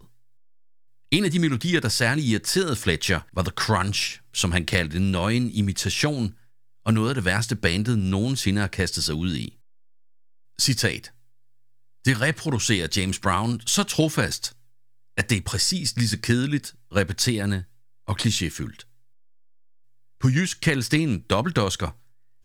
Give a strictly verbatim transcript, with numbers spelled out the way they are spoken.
En af de melodier, der særlig irriterede Fletcher, var The Crunch, som han kaldte en nøgen imitation, og noget af det værste bandet nogensinde har kastet sig ud i. Citat. Det reproducerer James Brown så trofast, at det er præcis lige så kedeligt, repeterende og klichéfyldt. På jysk kaldes det en dobbeltdosker,